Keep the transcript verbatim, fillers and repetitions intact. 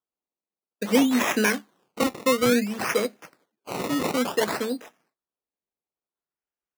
Rénisma quatre-vingt-dix-sept cinq cent soixante